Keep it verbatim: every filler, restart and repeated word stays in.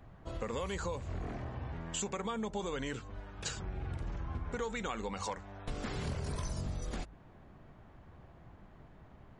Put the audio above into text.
Perdón, hijo. Superman no pudo venir. Pero vino algo mejor.